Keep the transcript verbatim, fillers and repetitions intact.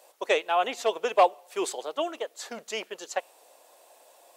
Okay, now I need to talk a bit about fuel cells. I don't want to get too deep into tech.